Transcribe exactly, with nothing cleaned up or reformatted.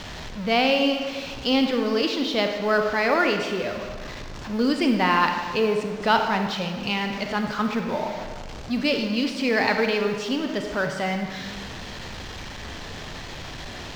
they and your relationship were a priority to you. Losing that is gut-wrenching and it's uncomfortable. You get used to your everyday routine with this person,